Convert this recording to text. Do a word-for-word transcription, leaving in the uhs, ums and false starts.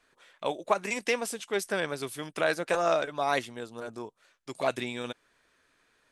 O quadrinho tem bastante coisa também, mas o filme traz aquela imagem mesmo, né, do, do quadrinho, né?